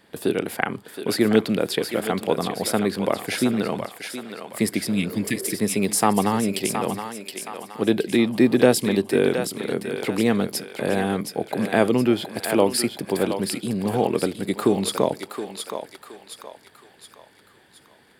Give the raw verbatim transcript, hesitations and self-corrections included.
fyra eller fem. Och skriver de ut de där tre, fyra, fem poddarna och sen liksom bara försvinner de. Det finns liksom ingen kontext, det finns inget sammanhang kring dem. Och det är det, det, det där som är lite problemet. Eh, och om, även om du ett förlag sitter på väldigt mycket innehåll och väldigt mycket kunskap,